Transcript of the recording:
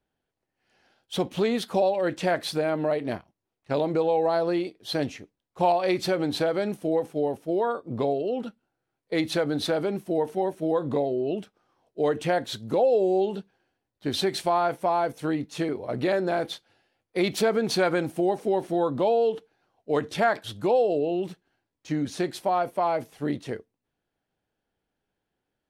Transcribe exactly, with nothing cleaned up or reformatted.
So please call or text them right now. Tell them Bill O'Reilly sent you. Call eight seven seven, four four four, GOLD, eight seven seven, four four four, GOLD, or text GOLD to six five five three two. Again, that's eight seven seven, four four four, GOLD, or text GOLD to six five five three two.